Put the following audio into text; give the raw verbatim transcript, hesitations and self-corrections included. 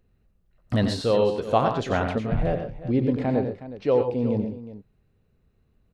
And so the thought just ran through my head. We had been kind of joking and